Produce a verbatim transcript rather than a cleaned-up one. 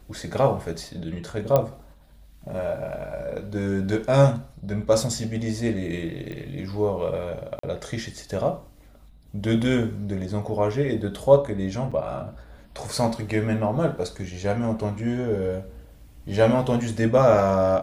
où c'est grave en fait, c'est devenu très grave. Euh, de, de un, de ne pas sensibiliser les, les joueurs euh, à la triche, et cetera. De deux, de les encourager. Et de trois, que les gens bah, trouvent ça entre guillemets normal, parce que j'ai jamais entendu, euh, j'ai jamais entendu ce débat à,